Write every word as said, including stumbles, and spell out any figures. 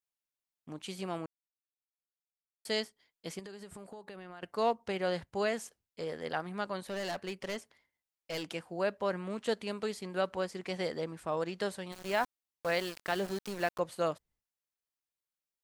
muchísimo, mu- Entonces, eh, siento que ese fue un juego que me marcó, pero después eh, de la misma consola de la Play tres, el que jugué por mucho tiempo y sin duda puedo decir que es de, de mis favoritos hoy en día, fue el Call of Duty Black Ops dos.